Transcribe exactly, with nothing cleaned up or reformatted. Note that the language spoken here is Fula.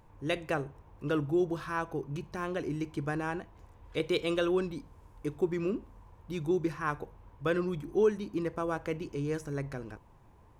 leggal ngal goobu haako gittangal e lekki banana ete e ngal wondi e kobi mum ɗi goobi haako bananuji olɗi ina pawa kadi e yeeso leggal ngal